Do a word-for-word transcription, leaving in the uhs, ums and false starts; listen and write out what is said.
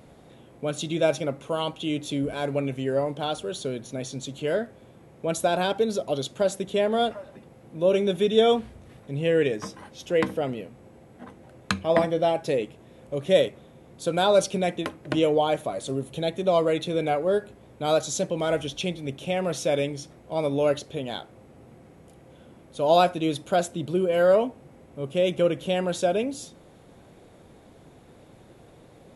Once you do that, it's going to prompt you to add one of your own passwords, so it's nice and secure. Once that happens, I'll just press the camera, loading the video, and here it is, straight from you. How long did that take? Okay, so now let's connect it via Wi-Fi. So we've connected already to the network. Now that's a simple matter of just changing the camera settings on the Lorex Ping app. So all I have to do is press the blue arrow, okay, go to camera settings.